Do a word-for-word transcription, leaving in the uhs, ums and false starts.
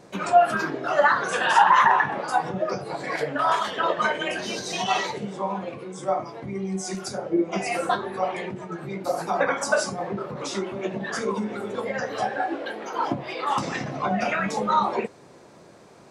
Interrupt my feelings in turn. We don't need to go back and do the beat, but I'm not touching my window. Chill, but I'm until you don't. I'm not